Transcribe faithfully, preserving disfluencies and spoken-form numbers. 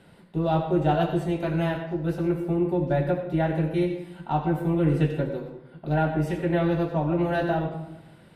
तो आपको ज़्यादा कुछ नहीं करना है, आपको बस अपने फ़ोन को बैकअप तैयार करके अपने फ़ोन को रीसेट कर दो। अगर आप रीसेट करने आओगे तो प्रॉब्लम हो रहा है तो आप